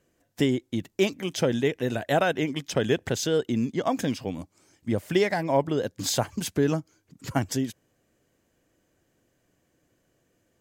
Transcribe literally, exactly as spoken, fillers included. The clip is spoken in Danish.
det et enkelt toilet, eller er der et enkelt toilet placeret inde i omklædningsrummet? Vi har flere gange oplevet, at den samme spiller, parentes,